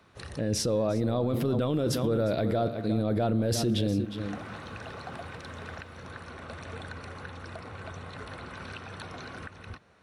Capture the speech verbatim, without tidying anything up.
And so, uh, you know, I went for the donuts, but uh, I got, you know, I got a message, and